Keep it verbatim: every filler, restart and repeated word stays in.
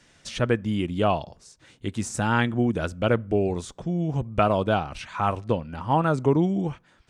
شب دیریاز. یکی سنگ بود از بر برز کوه، برادرش هر دو نهان از گروه.